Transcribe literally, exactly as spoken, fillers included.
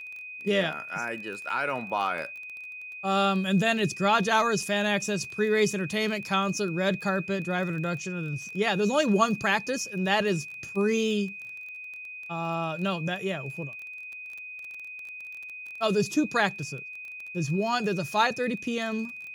Yeah. I just, I don't buy it. Um, and then it's garage hours, fan access, pre-race entertainment, concert, red carpet, driver introduction. And then, yeah, there's only one practice, and that is pre. Uh, no, that yeah. Hold on. Oh, there's two practices. There's one. There's a five thirty p.m.